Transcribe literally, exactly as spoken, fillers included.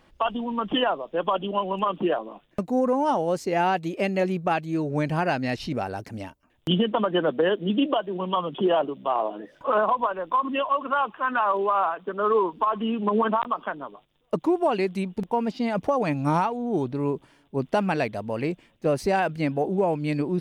ပါတီဝင်မဖြစ်ရပါဘယ်ပါတီဝင်ဝင်မှဖြစ်ရပါကိုတော်ကရောဆရာဒီ N L D ပါတီကိုဝင်ထားတာများရှိပါလားခင်ဗျဒီစစ်တမကျတဲ့ဘယ်မိတိပါတီဝင်မှမဖြစ်ရလို့ပါပါတယ်ဟုတ်ပါတယ်ကော်မရှင်ဥက္ကဋ္ဌခန့်တာဟိုကကျွန်တော်တို့ပါတီမဝင်ထားမှခန့်တာပါအခုပေါ့လေဒီကော်မရှင်အဖွဲ့ဝင်၅ဦးကိုသူတို့ဟိုတတ်မှတ်လိုက်တာပေါ့လေဆိုတော့ဆရာအပြင်ပေါ့ဦးအောင်မြင့်တို့ဦး